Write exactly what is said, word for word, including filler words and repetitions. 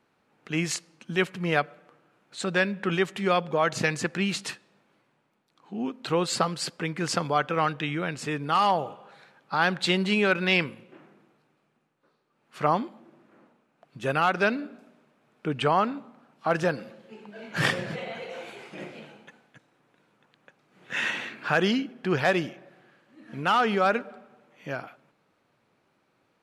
Please lift me up. So then to lift you up, God sends a priest who throws some, sprinkles some water onto you and says, now I am changing your name from Janardhan to John Arjan. Hari to Harry. Now you are, yeah.